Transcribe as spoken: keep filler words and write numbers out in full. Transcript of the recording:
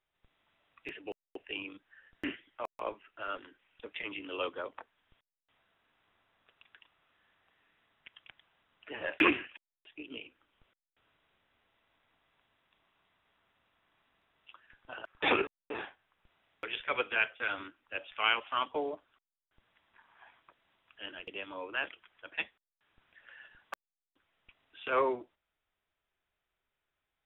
feasible theme of um, of changing the logo. Uh, excuse me. Uh, I just covered that um, that style sample, and I did a demo of that. Okay. So